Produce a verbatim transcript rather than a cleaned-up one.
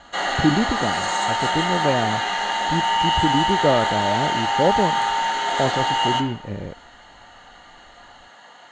politikere. Altså det må være de, de politikere, der er i et forbund, og så selvfølgelig øh,